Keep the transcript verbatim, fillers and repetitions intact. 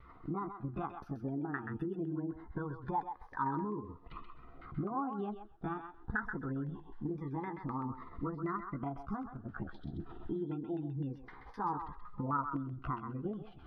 not the depths of their minds, even when those depths are moved. Nor yet that possibly Missus Antoine was not the best type of a Christian, even in his soft, floppy congregation.